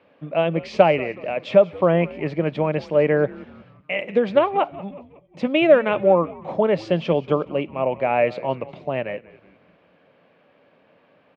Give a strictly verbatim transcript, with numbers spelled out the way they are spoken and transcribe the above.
I'm excited. Uh, Chubb Frank is going to join us later. And there's not a lot, to me, there are not more quintessential dirt late model guys on the planet